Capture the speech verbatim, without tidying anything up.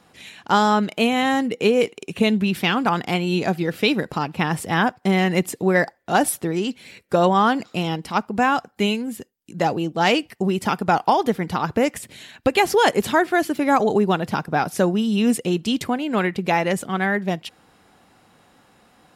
Um, and it can be found on any of your favorite podcast app. And it's where us three go on and talk about things that we like. We talk about all different topics, but guess what? It's hard for us to figure out what we want to talk about. So we use a D twenty in order to guide us on our adventure.